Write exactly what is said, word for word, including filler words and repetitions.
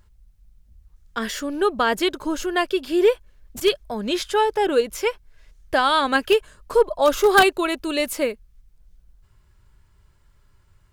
আসন্ন বাজেট ঘোষণাকে ঘিরে যে অনিশ্চয়তা রয়েছে তা আমাকে খুব অসহায় করে তুলেছে।